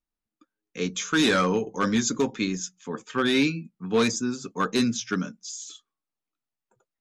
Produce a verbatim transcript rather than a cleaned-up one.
A trio or musical piece for three voices or instruments.